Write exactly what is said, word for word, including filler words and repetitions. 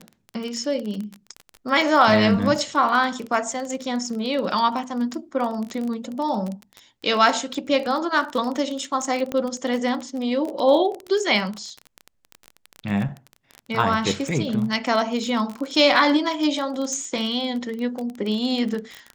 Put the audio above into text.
É isso aí. Mas olha, É, eu vou né? te falar que quatrocentos e quinhentos mil é um apartamento pronto e muito bom. Eu acho que pegando na planta a gente consegue por uns trezentos mil ou duzentos. É. Eu Ah, é acho que sim, perfeito. naquela região. Porque ali na região do centro, Rio Comprido,